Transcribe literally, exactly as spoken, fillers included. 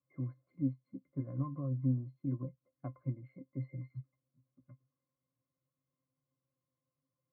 l'évolution stylistique de la Lamborghini Silhouette après l'échec de celle-ci.